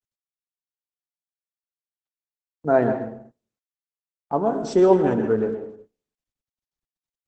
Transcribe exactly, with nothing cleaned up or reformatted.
Aynen. Ama şey olmuyor hani böyle.